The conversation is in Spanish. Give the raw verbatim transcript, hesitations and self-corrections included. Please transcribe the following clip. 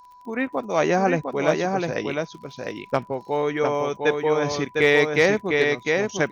descubrir cuando vayas a la escuela, vayas a la escuela de Super Saiyajin. Tampoco yo Tampoco te puedo yo decir qué es, porque qué es, no sé.